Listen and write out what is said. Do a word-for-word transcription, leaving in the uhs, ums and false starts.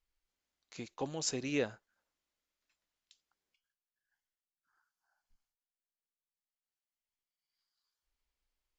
que cómo sería.